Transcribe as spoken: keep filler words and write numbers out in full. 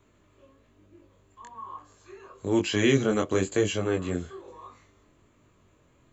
лучшие игры на плейстейшен один